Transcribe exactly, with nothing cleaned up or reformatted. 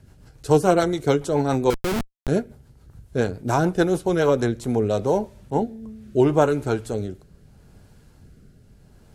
저 사람이 결정한 것은 예? 예, 나한테는 손해가 될지 몰라도 어? 올바른 결정일